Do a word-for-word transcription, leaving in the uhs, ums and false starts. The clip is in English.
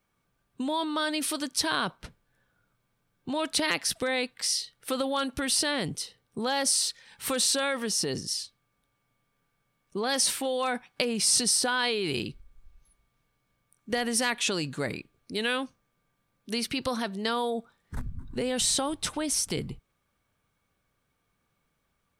More money for the top. More tax breaks for the one percent. Less for services. Less for a society that is actually great, you know? These people have no... They are so twisted.